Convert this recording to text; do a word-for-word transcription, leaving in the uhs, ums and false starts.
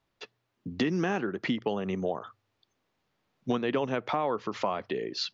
didn't matter to people anymore when they don't have power for five days.